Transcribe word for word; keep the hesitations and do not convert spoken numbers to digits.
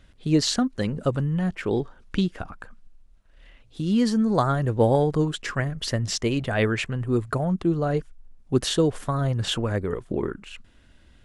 He is something of a natural peacock. He is in the line of all those tramps and stage Irishmen who have gone through life with so fine a swagger of words.